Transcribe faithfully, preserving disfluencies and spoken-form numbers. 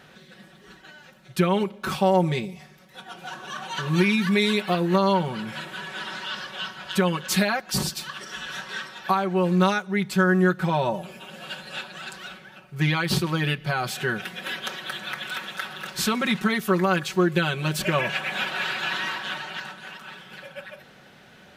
Don't call me. Leave me alone. Don't text. I will not return your call. The isolated pastor. Somebody pray for lunch. We're done. Let's go.